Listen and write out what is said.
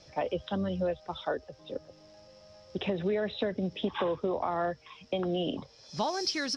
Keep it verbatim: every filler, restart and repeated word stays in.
is someone who has the heart of service, because we are serving people who are in need. Volunteers